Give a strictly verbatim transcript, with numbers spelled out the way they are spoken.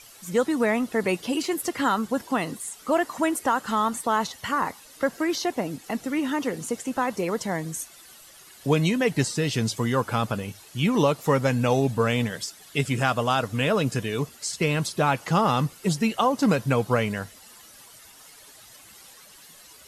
you'll be wearing for vacations to come with Quince. Go to quince.com slash pack for free shipping and three sixty-five day returns. When you make decisions for your company, you look for the no-brainers. If you have a lot of mailing to do, Stamps dot com is the ultimate no-brainer.